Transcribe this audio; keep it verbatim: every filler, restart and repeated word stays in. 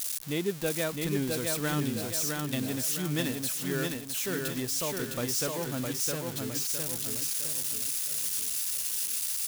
Native dugout canoes are surrounding us, and in a few minutes we are sure to be assaulted by several hundred savages.